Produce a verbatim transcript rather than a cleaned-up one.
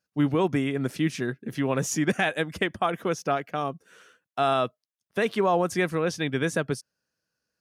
we will be in the future. If you want to see that, m k podquest dot com. Uh, thank you all once again for listening to this episode